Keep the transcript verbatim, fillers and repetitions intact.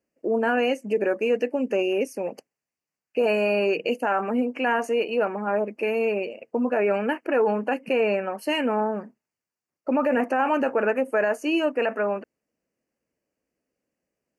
Una vez, yo creo que yo te conté eso, que estábamos en clase y vamos a ver que como que había unas preguntas que, no sé, no, como que no estábamos de acuerdo que fuera así o que la pregunta